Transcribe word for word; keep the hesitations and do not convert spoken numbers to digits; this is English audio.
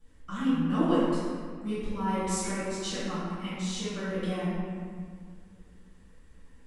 "I know it," replied Striped Chipmunk and shivered again.